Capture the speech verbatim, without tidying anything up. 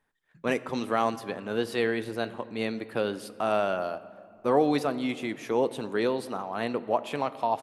when it comes round to it, another series has then hooked me in because uh, they're always on YouTube Shorts and Reels now. I end up watching like half